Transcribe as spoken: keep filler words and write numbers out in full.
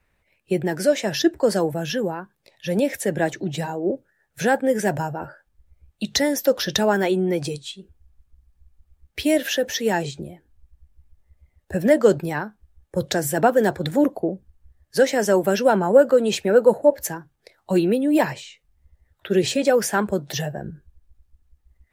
Jednak Zosia szybko zauważyła, że nie chce brać udziału w żadnych zabawach i często krzyczała na inne dzieci. Pierwsze przyjaźnie. Pewnego dnia, podczas zabawy na podwórku, Zosia zauważyła małego, nieśmiałego chłopca o imieniu Jaś, który siedział sam pod drzewem.